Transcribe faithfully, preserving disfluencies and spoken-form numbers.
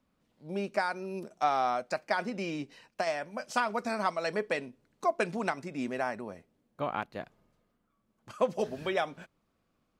มีการจัดการที่ดีแต่สร้างวัฒนธรรมอะไรไม่เป็นก็เป็นผู้นำที่ดีไม่ได้ด้วยก็อาจจะเพราะผมพยายาม